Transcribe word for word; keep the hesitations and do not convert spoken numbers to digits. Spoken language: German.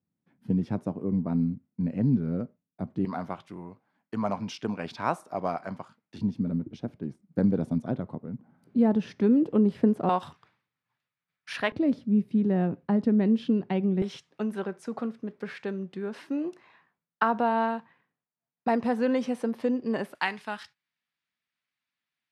finde ich, hat es auch irgendwann ein Ende, ab dem einfach du immer noch ein Stimmrecht hast, aber einfach dich nicht mehr damit beschäftigst, wenn wir das ans Alter koppeln. Ja, das stimmt. Und ich finde es auch schrecklich, wie viele alte Menschen eigentlich unsere Zukunft mitbestimmen dürfen. Aber mein persönliches Empfinden ist einfach,